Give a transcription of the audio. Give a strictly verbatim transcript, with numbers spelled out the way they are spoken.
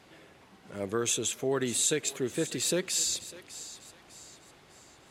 Uh, verses forty-six through fifty-six.